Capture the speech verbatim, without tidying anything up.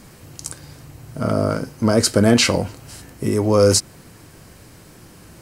uh, my exponential, it was